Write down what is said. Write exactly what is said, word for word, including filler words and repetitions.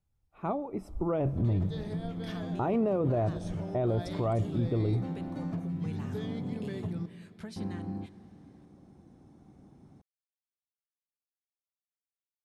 How is bread made? I know that, Alice cried eagerly. เป็นคนคุมเวลาของตัวเองเพราะฉะนั้น